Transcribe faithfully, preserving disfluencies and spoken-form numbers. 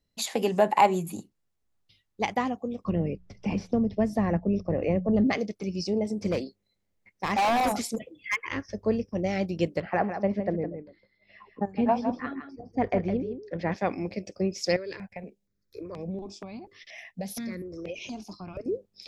مش في جلباب ابي دي. لا ده على كل القنوات، تحس انه متوزع على كل القنوات، يعني كل لما اقلب التلفزيون لازم تلاقيه. فعارفه الناس اه. بتسمعني حلقه في كل قناه عادي جدا، حلقه مختلفه تماما. وكان في بقى مسلسل قديم مش عارفه ممكن تكوني تسمعيه ولا لا، كان مغمور شويه، بس مم. كان يحيى الفخراني